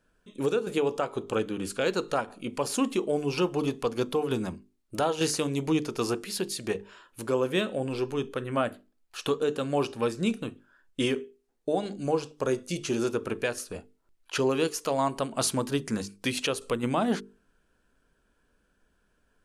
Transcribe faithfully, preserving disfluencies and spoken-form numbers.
И вот этот я вот так вот пройду риск, а это так. И по сути он уже будет подготовленным. Даже если он не будет это записывать себе, в голове он уже будет понимать, что это может возникнуть, и он может пройти через это препятствие. Человек с талантом осмотрительность. Ты сейчас понимаешь,